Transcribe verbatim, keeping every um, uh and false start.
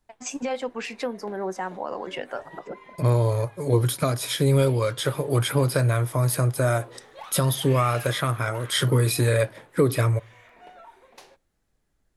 青椒就不是正宗的肉夹馍了，我觉得。哦，我不知道，其实因为我之后我之后在南方，像在江苏啊，在上海，我吃过一些肉夹馍。